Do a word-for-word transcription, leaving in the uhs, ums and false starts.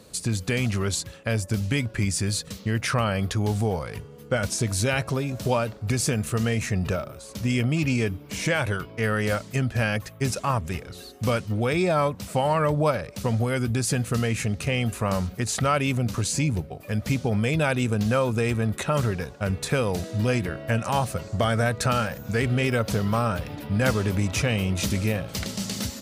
just as dangerous as the big pieces you're trying to avoid. That's exactly what disinformation does. The immediate shatter area impact is obvious, but way out far away from where the disinformation came from, it's not even perceivable, and people may not even know they've encountered it until later, and often by that time, they've made up their mind never to be changed again.